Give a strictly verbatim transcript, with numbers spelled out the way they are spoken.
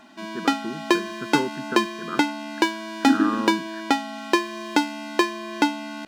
teba tu, takže sa to opýtam teba. Um,